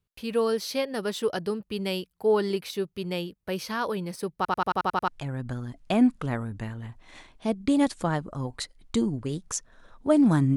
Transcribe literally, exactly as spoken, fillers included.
ꯐꯤꯔꯣꯜ ꯁꯦꯠꯅꯕꯁꯨ ꯑꯗꯨꯝ ꯄꯤꯅꯩ, ꯀꯣꯜ ꯂꯤꯛꯁꯨ ꯄꯤꯅꯩ, ꯄꯩꯁꯥ ꯑꯣꯏꯅꯁꯨ Arabella and Clarabella had been at Five Oaks two weeks when one